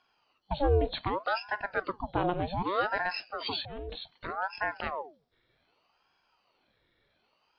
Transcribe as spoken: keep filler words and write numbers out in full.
Som mig grupos que també pot ocupar la majoria de les posicions en un cercle.